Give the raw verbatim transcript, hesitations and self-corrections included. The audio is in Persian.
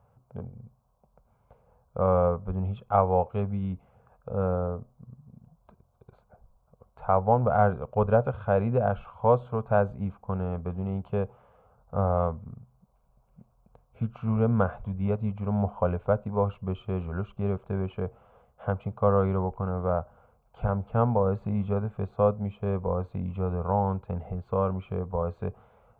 بدون هیچ عواقبی توان و قدرت خرید اشخاص رو تضعیف کنه، بدون اینکه هیچ جور محدودیتی، هیچ جور مخالفتی باش بشه، جلوش گرفته بشه همچین کارهایی رو بکنه و کم کم باعث ایجاد فساد میشه، باعث ایجاد رانت، انحصار میشه، باعث